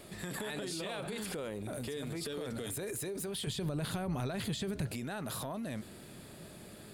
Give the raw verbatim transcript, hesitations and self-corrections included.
אנשי הביטקוין. כן, אנשי הביטקוין. זה מה שיושב עליך היום, עלייך יושבת הגינה, נכון?